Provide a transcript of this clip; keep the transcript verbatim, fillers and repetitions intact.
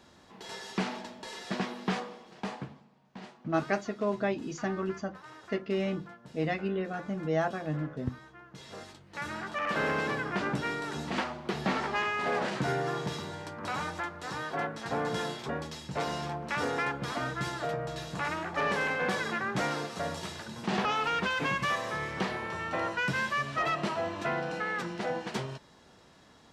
Markatzeko gai izango litzatekeen eragile baten beharra genuke.